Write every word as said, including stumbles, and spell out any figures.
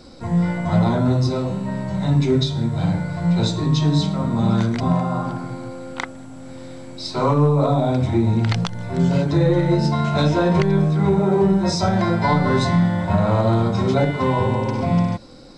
My line runs out and jerks me back just inches from my mark. So I dream through the days as I drift through the silent waters of the let go.